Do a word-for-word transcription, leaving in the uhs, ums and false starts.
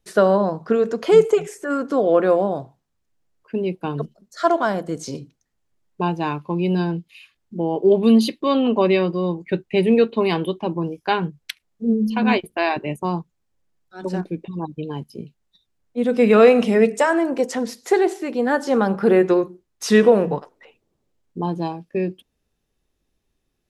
있어. 그리고 또 케이티엑스도 어려워. 그니까. 차로 가야 되지. 맞아. 거기는 뭐 오 분, 십 분 거리여도 교- 대중교통이 안 좋다 보니까 차가 음, 있어야 돼서 조금 맞아. 불편하긴 하지. 이렇게 여행 계획 짜는 게 참 스트레스긴 하지만 그래도 즐거운 것 음, 같아. 맞아. 그